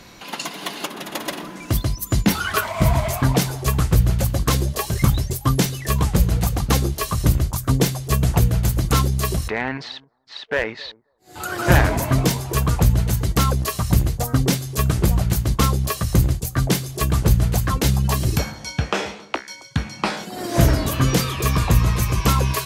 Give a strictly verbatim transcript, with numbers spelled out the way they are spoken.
Dance space then.